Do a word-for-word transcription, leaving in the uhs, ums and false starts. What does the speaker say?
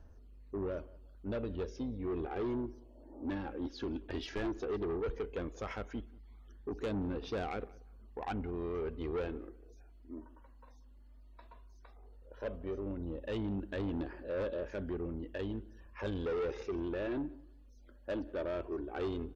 هو نرجسي العين ناعس الأجفان. سيد أبو بكر كان صحفي وكان شاعر وعنده ديوان. خبروني أين أين خبروني أين حل يا خلان هل تراه العين